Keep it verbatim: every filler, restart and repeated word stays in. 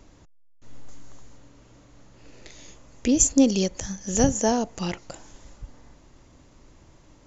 песня лето за зоопарк